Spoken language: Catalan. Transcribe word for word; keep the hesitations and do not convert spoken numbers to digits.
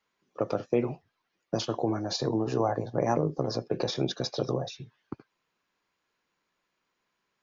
Però per fer-ho, es recomana ser un usuari real de les aplicacions que es tradueixin.